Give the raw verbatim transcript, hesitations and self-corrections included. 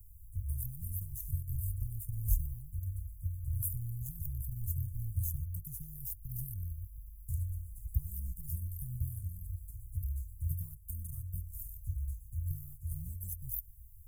els elements de la societat de la informació, les tecnologies de la informació i la comunicació, tot això ja és present, però és un present canviant i que va tan ràpid que en moltes qüestions